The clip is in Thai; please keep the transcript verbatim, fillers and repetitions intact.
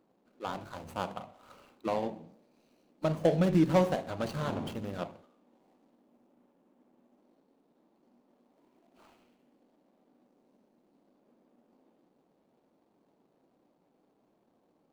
ร้านขายสัตว์อะแล้วมันคงไม่ดีเท่าแสงธรรมชาติหรอกใช่ไหมครับ